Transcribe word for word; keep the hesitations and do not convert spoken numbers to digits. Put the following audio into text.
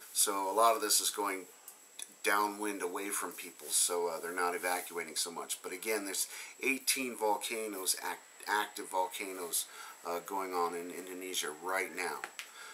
So a lot of this is going downwind away from people, so uh, they're not evacuating so much. But again, there's eighteen volcanoes, act, active volcanoes uh, going on in Indonesia right now.